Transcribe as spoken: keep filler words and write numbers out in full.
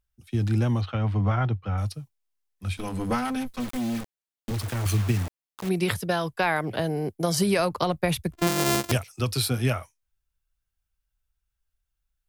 Via dilemma's ga je over waarde praten. En als je dan over waarde hebt, dan kun je met elkaar verbinden. Kom je dichter bij elkaar en dan zie je ook alle perspectieven. Ja, dat is... Uh, ja.